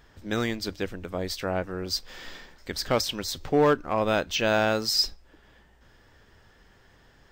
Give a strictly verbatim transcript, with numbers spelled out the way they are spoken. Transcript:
millions of different device drivers, gives customer support, all that jazz.